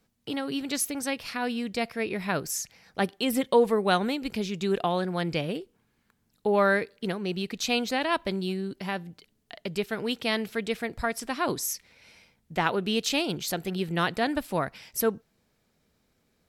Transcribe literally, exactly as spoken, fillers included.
you know, even just things like how you decorate your house. Like, is it overwhelming because you do it all in one day? Or, you know, maybe you could change that up and you have a different weekend for different parts of the house. That would be a change, something you've not done before. So